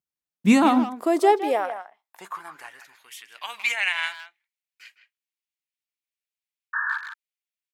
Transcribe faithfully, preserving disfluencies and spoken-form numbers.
بیام؟ کجا بیام؟ فکر کنم دلتون خوش شده. آب بیارم؟